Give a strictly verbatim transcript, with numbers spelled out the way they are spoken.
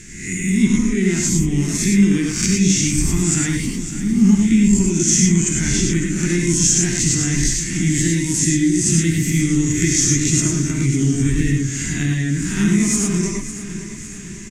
Parece-me um sinal cringy quasi, not being put under too much pressure, but, but able to stretch his legs. He was able to, to make a few little big switches that we love with him. Um, and we also have